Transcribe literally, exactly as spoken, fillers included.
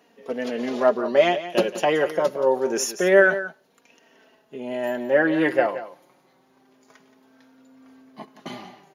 Put in a new rubber mat, got a tire cover over the spare, and there you go.